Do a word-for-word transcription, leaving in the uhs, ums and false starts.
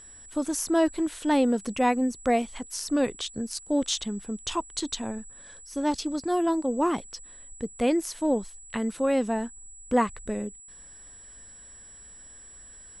for the smoke and flame of the dragon's breath had smirched and scorched him from top to toe, so that he was no longer white, but thenceforth and forever Blackbird.